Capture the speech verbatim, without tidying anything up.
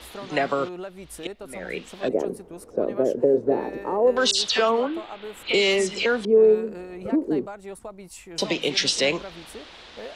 never get married again. So there, there's that. Oliver Stone is interviewing Putin. This will be interesting.